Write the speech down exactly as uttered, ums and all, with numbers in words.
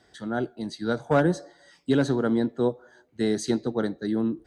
en Ciudad Juárez y el aseguramiento de ciento cuarenta y un